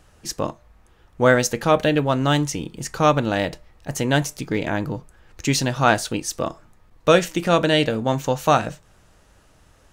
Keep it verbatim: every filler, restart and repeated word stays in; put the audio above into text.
spot, whereas the carbonated one ninety is carbon layered at a ninety degree angle, producing a higher sweet spot. Both the Carbonado one forty-five